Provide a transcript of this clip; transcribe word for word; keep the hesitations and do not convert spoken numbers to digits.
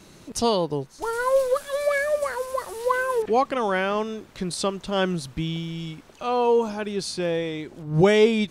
Turtle. Walking around can sometimes be, oh, how do you say, way